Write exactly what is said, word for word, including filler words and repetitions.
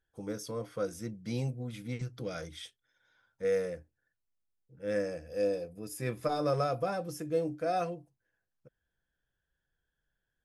começam a fazer bingos virtuais. É, é, é. Você fala lá, vai, você ganha um carro.